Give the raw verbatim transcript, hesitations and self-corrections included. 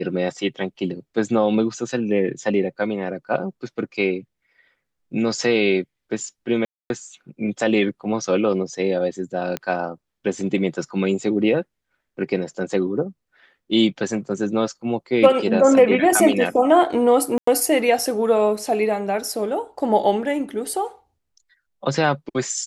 irme así tranquilo. Pues no me gusta salir, salir a caminar acá, pues porque, no sé, pues primero salir como solo, no sé, a veces da acá presentimientos como de inseguridad, porque no es tan seguro. Y pues entonces no es como que Don- quieras ¿Donde salir a vives en tu caminar. zona no, no sería seguro salir a andar solo, como hombre incluso? O sea, pues